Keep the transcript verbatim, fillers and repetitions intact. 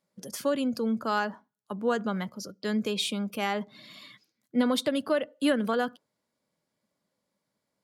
forintunkkal, a boltban meghozott döntésünkkel. Na most, amikor jön valaki,